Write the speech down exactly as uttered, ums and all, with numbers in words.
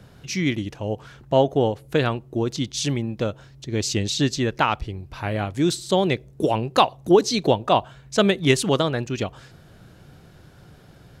剧里头包括非常国际知名的这个显示器的大品牌啊 ViewSonic 广告，国际广告上面也是我当男主角。